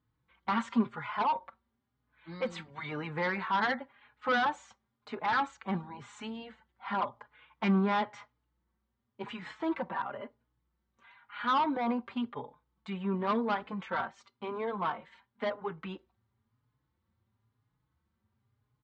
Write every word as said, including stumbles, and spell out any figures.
asking for help. Mm. It's really very hard for us to ask and receive help. And yet, if you think about it, how many people do you know, like, and trust in your life that would be